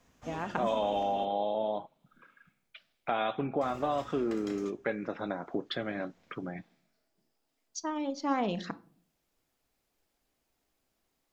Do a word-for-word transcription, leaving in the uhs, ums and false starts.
เนี้ยค่ะอ๋ออ่าคุณกวางก็คือเป็นศาสนาพุทธใช่ไหมครับถูกไหมใช่ใช่ค่ะ